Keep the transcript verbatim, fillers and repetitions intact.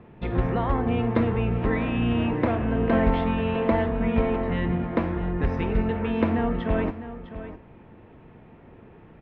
She was longing to be free from the life she had created. There seemed to be no choice.